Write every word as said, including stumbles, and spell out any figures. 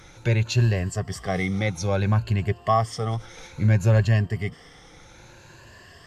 per eccellenza pescare in mezzo alle macchine che passano, in mezzo alla gente che